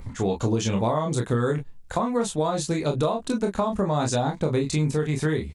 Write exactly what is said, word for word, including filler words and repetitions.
Actual collision of arms occurred, Congress wisely adopted the Compromise Act of eighteen thirty-three.